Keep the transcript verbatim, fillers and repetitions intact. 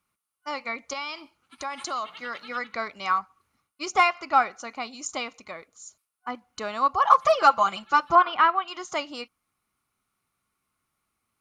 There we go. Dan, don't talk. You're you're a goat now. You stay with the goats, okay? You stay with the goats. I don't know what Bonnie. Oh, there you are, Bonnie. But Bonnie, I want you to stay here.